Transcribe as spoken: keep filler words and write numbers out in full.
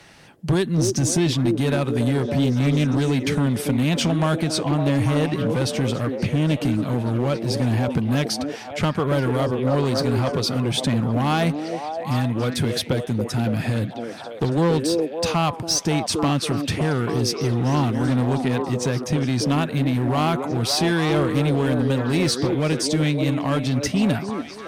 Britain's decision to get out of the European Union really turned financial markets on their head. Investors are panicking over what is going to happen next. Trumpet writer Robert Morley is going to help us understand why and what to expect in the time ahead. The world's top state sponsor of terror is Iran. We're going to look at its activities not in Iraq or Syria or anywhere in the Middle East, but what it's doing in Argentina.